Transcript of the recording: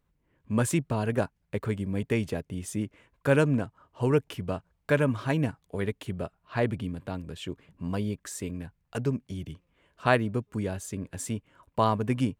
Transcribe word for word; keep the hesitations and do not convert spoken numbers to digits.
ꯃꯁꯤ ꯄꯥꯔꯒ ꯑꯩꯈꯣꯏꯒꯤ ꯃꯩꯇꯩ ꯖꯥꯇꯤꯁꯤ ꯀꯔꯝꯅ ꯍꯧꯔꯛꯈꯤꯕ ꯀꯔꯝꯍꯥꯏꯅ ꯑꯣꯏꯔꯛꯈꯤꯕ ꯍꯥꯏꯕꯒꯤ ꯃꯇꯥꯡꯗꯁꯨ ꯃꯌꯦꯛ ꯁꯦꯡꯅ ꯑꯗꯨꯝ ꯏꯔꯤ ꯍꯥꯏꯔꯤꯕ ꯄꯨꯌꯥꯁꯤꯡ ꯑꯁꯤ ꯄꯥꯕꯗꯒꯤ